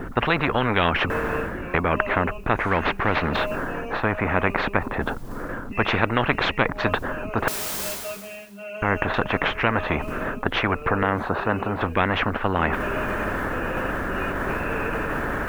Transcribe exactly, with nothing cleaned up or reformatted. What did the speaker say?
But Lady Ongar should know about Count Petrov's presence, Sophie had expected, but she had not expected that her to such extremity that she would pronounce a sentence of banishment for life.